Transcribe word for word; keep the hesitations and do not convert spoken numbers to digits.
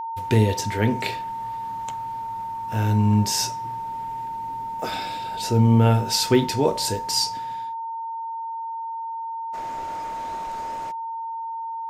beer to drink and some uh, sweet whatsits.